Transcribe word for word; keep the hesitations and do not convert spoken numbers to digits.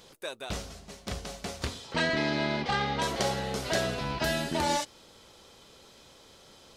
Тогда.